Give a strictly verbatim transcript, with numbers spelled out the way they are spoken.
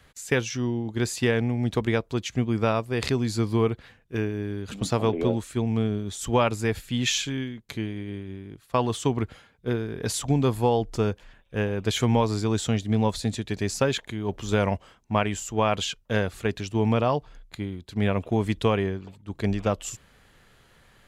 Sérgio Graciano, muito obrigado pela disponibilidade. É realizador uh, responsável pelo filme Soares é Fixe, que fala sobre uh, a segunda volta uh, das famosas eleições de mil novecentos e oitenta e seis, que opuseram Mário Soares a Freitas do Amaral, que terminaram com a vitória do candidato